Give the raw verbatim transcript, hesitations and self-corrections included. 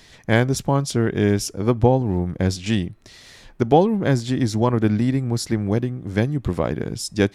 And the sponsor is The Ballroom S G. The Ballroom S G is one of the leading Muslim wedding venue providers. Their